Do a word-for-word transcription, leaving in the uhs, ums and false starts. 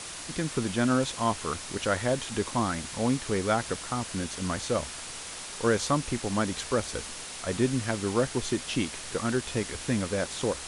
Thank him for the generous offer, which I had to decline owing to a lack of confidence in myself, or as some people might express it, I didn't have the requisite cheek to undertake a thing of that sort.